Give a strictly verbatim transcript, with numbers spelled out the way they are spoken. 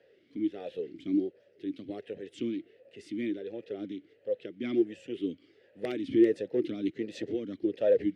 comitato, siamo trentaquattro persone che si viene dalle contrade, però che abbiamo vissuto varie esperienze ai contradi, quindi si può raccontare più